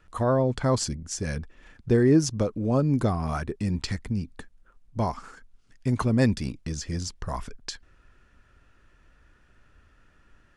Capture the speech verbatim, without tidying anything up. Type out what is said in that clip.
Karl Tausig said, "There is but one God in technique, Bach, and Clementi is his prophet."